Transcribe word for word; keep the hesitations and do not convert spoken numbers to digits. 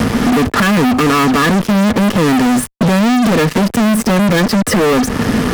with pollen on all body care and candles. Then get a fifteen stem bunch of tulips.